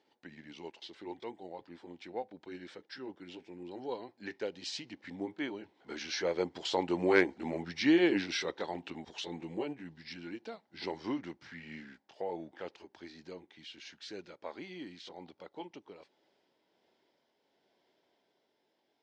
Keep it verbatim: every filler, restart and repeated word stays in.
payer les autres. Ça fait longtemps qu'on rappelle les fonds de tiroir pour payer les factures que les autres nous envoient. Hein. L'État décide et puis nous on paie, oui. Ben, je suis à vingt pour cent de moins de mon budget et je suis à quarante pour cent de moins du budget de l'État. J'en veux depuis trois ou quatre présidents qui se succèdent à Paris et ils ne se rendent pas compte que la